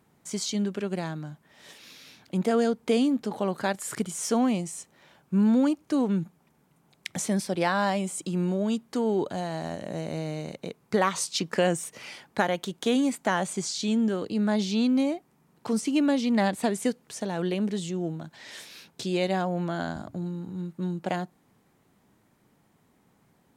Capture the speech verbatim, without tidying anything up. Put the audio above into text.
assistindo o programa. Então, eu tento colocar descrições muito sensoriais e muito uh, uh, plásticas para que quem está assistindo imagine, consiga imaginar, sabe? Se eu, sei lá, eu lembro de uma que era uma, um, um prato